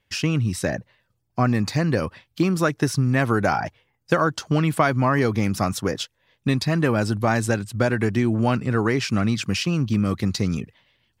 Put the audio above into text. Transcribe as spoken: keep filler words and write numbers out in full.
machine, he said. On Nintendo, games like this never die. There are twenty-five Mario games on Switch. Nintendo has advised that it's better to do one iteration on each machine, Guillemot continued.